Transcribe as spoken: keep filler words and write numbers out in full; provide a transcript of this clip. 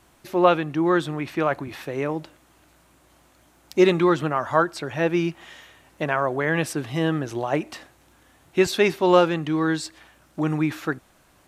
Faithful love endures when we feel like we failed. It endures when our hearts are heavy and our awareness of Him is light. His faithful love endures when we forget